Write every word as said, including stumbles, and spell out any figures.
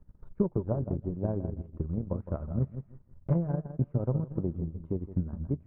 çok özel beceriler geliştirmeyi başarmış. Eğer iş arama sürecinin içerisinden geçiyorsanız,